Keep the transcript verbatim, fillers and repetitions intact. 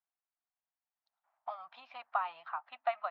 อ๋อ พี่เคยไปค่ะ พี่ไปบ่อย